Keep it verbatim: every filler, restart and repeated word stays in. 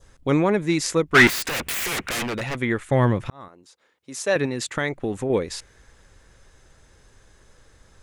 When one of these slippery steps shook under the heavier form of Hans, he said in his tranquil voice,